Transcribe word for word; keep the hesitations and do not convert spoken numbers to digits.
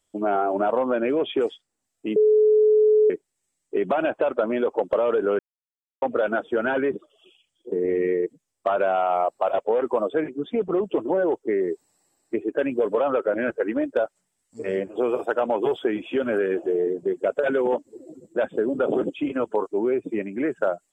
una, una ronda de negocios y eh, van a estar también los compradores, los de compras nacionales, eh, para, para poder conocer inclusive productos nuevos que, que se están incorporando a Camiones que Alimenta. Eh, nosotros sacamos dos ediciones de, de, de catálogo. La segunda fue en chino, portugués y en inglés,